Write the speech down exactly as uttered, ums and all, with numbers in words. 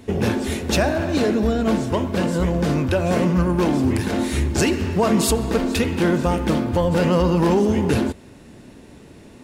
Child, when I'm bumping on down the road, Z wasn't so particular about the bumping of the road.